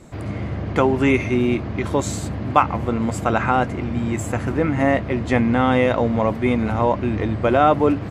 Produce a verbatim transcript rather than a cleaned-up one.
توضيحي يخص بعض المصطلحات اللي يستخدمها الجناية أو مربين البلابل